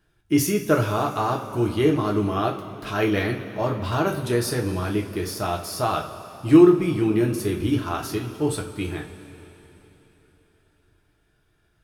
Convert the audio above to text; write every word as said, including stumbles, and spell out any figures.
اسی طرح آپ کو یہ معلومات تھائی لینڈ اور بھارت جیسے ممالک کے ساتھ ساتھ یورپی یونین سے بھی حاصل ہو سکتی ہیں۔